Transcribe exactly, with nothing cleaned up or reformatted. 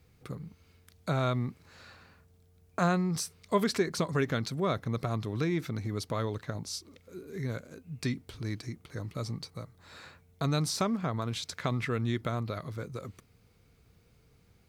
Um, and obviously it's not really going to work, and the band will leave, and he was by all accounts you know, deeply, deeply unpleasant to them. And then somehow manages to conjure a new band out of it that are